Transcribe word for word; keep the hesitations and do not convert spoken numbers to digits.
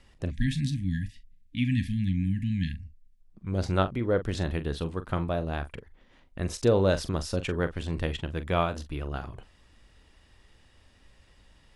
that persons of worth, even if only mortal men, must not be represented as overcome by laughter, and still less must such a representation of the gods be allowed.